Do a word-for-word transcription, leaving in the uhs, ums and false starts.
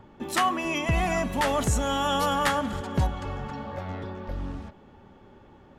تو میپرسم